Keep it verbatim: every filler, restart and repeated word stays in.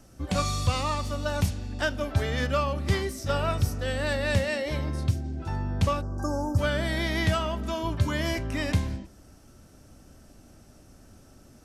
The fatherless and the widow he sustains, but the way of the wicked